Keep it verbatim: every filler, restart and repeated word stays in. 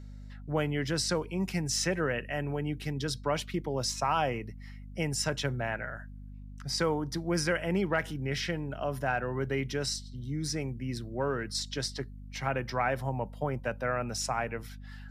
when you're just so inconsiderate and when you can just brush people aside in such a manner. So was there any recognition of that, or were they just using these words just to try to drive home a point that they're on the side of